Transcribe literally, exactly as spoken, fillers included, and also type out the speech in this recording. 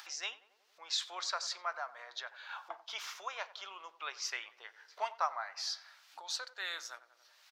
Hein? Um esforço acima da média. O que foi aquilo no Play Center? Conta mais. Com certeza.